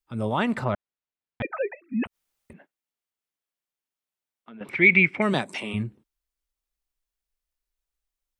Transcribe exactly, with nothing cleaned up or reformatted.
On the line color, on the three D format pane,